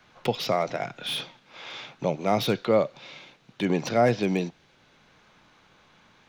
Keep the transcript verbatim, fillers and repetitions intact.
pourcentage. Donc, dans ce cas, deux mille treize deux mille